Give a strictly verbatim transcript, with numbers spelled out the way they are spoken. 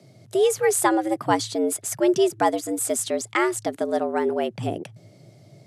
These were some of the questions Squinty's brothers and sisters asked of the little runaway pig.